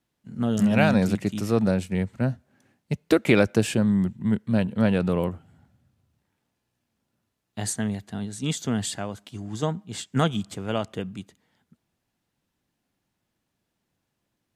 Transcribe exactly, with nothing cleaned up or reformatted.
Nagyon Én ránézek itt az adásgépre. Itt tökéletesen megy, megy a dolog. Ezt nem értem, hogy az instrumentsávot kihúzom, és nagyítja vele a többit.